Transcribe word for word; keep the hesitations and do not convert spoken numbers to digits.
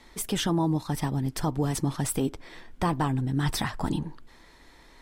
است که شما مخاطبان تابو از ما خواستید در برنامه مطرح کنیم.